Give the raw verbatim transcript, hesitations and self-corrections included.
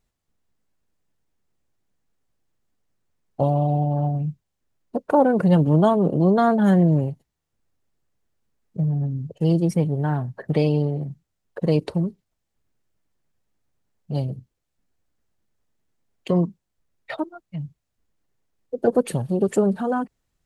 어, 색깔은 그냥 무난, 무난한, 음, 베이지색이나 그레이, 그레이 톤? 네. 좀 편하게. 그쵸, 그쵸. 이거 좀 편하게.